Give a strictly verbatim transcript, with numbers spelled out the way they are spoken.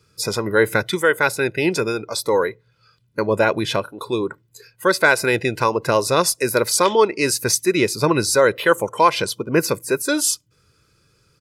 says something very fast, two very fascinating things, and then a story. And with that, we shall conclude. First fascinating thing the Talmud tells us is that if someone is fastidious, if someone is very careful, cautious with the mitzvah of tzitzis,